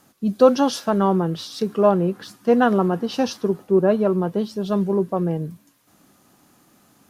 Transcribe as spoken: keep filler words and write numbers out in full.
I tots els fenòmens ciclònics tenen la mateixa estructura i el mateix desenvolupament.